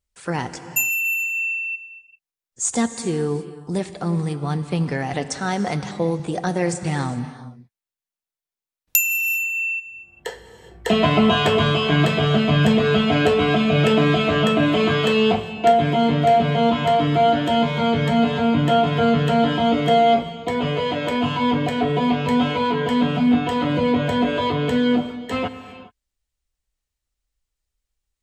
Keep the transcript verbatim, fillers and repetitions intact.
Fret. Step two. Lift only one finger at a time and hold the others down.